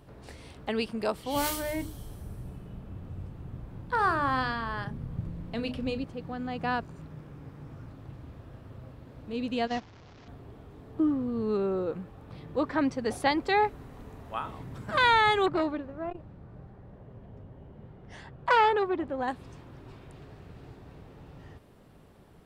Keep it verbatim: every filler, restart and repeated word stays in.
And we can go forward. Ah. And we can maybe take one leg up. Maybe the other. Ooh. We'll come to the center. Wow. And we'll go over to the right. And over to the left.